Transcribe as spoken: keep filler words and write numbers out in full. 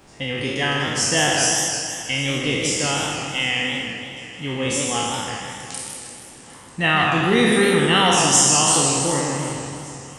and you'll get down steps, and you'll get stuck, and you'll waste a lot of time. Now, degree of freedom analysis is also important.